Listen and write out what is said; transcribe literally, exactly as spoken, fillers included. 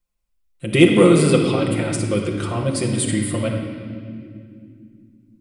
Now, Data Bros is a podcast about the comics industry from a